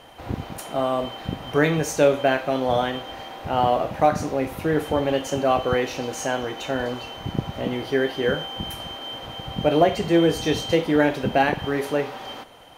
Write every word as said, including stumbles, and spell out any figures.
Um, bring the stove back online. Uh, approximately three or four minutes into operation, the sound returned, and you hear it here. What I'd like to do is just take you around to the back briefly.